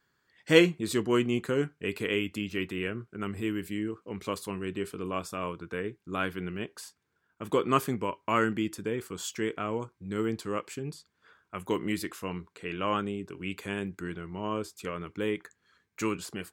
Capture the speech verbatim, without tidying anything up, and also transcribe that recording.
Hey, it's your boy Nico, aka D J D M, and I'm here with you on Plus One Radio for the last hour of the day, live in the mix. I've got nothing but R and B today for a straight hour, no interruptions. I've got music from Kehlani, The Weeknd, Bruno Mars, Tiana Blake, Jorja Smith